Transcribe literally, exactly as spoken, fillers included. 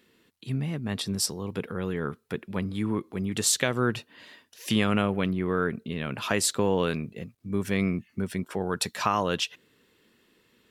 You may have mentioned this a little bit earlier, but when you when you discovered Fiona, when you were you know in high school and, and moving moving forward to college,